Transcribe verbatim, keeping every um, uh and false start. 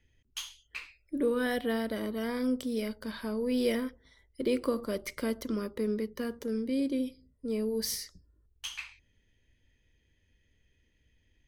Duara la rangi ya kahawia liko katikati mwa pembe tatu mbili nyeusi.